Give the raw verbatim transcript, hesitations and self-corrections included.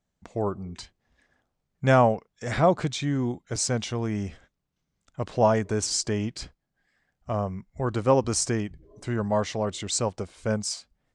important. Now, how could you essentially apply this state um, or develop this state through your martial arts, your self-defense